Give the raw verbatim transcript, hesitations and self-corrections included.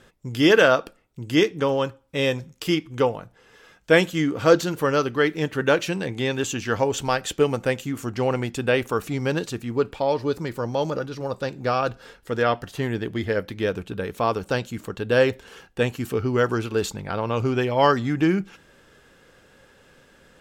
Get up, get going, and keep going. Thank you, Hudson, for another great introduction. Again, this is your host, Mike Spillman. Thank you for joining me today for a few minutes. If you would pause with me for a moment, I just want to thank God for the opportunity that we have together today. Father, thank you for today. Thank you for whoever is listening. I don't know who they are. You do.